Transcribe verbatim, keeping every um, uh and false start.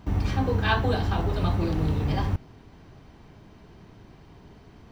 ถ้ากูกล้าพูดกับเขากูจะมาคุยกับมึงอย่างนี้ไหมล่ะ